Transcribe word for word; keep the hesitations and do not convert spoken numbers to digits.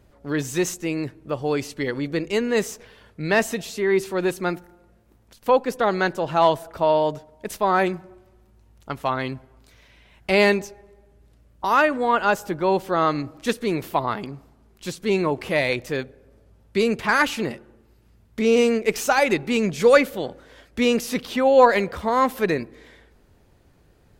resisting the Holy Spirit. We've been in this message series for this month focused on mental health called It's Fine, I'm Fine. And I want us to go from just being fine, just being okay, to being passionate, being excited, being joyful, being secure and confident,